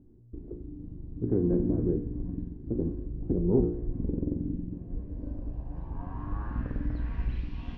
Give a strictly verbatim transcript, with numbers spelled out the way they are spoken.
Look at her neck vibrate. It's like a, it's like a motor.